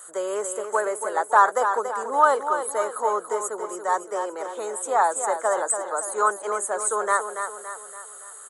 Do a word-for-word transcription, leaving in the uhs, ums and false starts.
De este jueves en la tarde continúa el Consejo de Seguridad de Emergencia acerca de la situación en esa zona